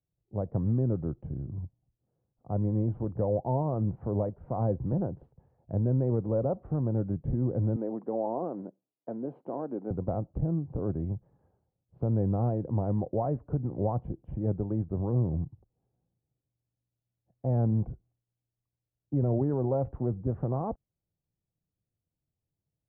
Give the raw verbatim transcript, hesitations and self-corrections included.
like a minute or two. I mean, these would go on for like five minutes, and then they would let up for a minute or two, and then they would go on. And this started at about ten thirty Sunday night. My wife couldn't watch it. She had to leave the room. And, you know, we were left with different options.